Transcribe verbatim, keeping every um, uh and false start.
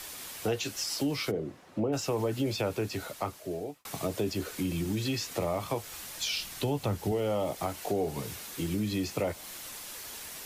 Значит, слушаем. Мы освободимся от этих оков, от этих иллюзий, страхов. Что такое оковы, иллюзии и страхи?